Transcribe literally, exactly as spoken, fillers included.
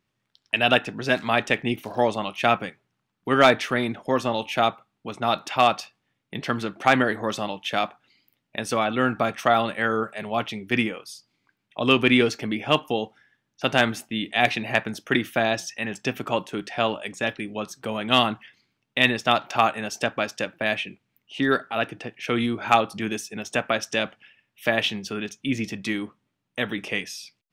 and I'd like to present my technique for horizontal chopping. Where I trained, horizontal chop was not taught in terms of primary horizontal chop, and so I learned by trial and error and watching videos. Although videos can be helpful, sometimes the action happens pretty fast and it's difficult to tell exactly what's going on, and it's not taught in a step-by-step fashion. Here, I'd like to t show you how to do this in a step-by-step fashion so that it's easy to do every case.